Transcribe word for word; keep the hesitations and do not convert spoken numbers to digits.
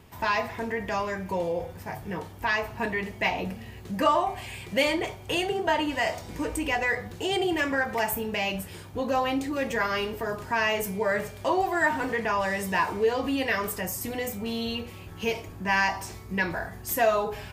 five hundred dollar goal, no, five hundred bag goal, then anybody that put together any number of blessing bags will go into a drawing for a prize worth over one hundred dollars that will be announced as soon as we hit that number. So